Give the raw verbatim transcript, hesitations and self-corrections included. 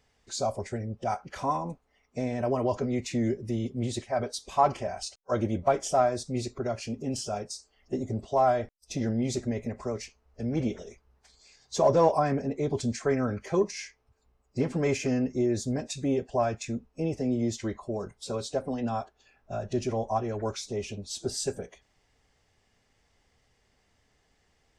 software training dot com, and I want to welcome you to the Music Habits podcast, where I give you bite-sized music production insights that you can apply to your music making approach immediately. So although I'm an Ableton trainer and coach, the information is meant to be applied to anything you use to record. So it's definitely not uh, digital audio workstation specific.